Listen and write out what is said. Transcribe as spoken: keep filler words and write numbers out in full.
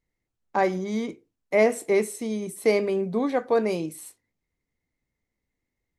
Aí es- esse sêmen do japonês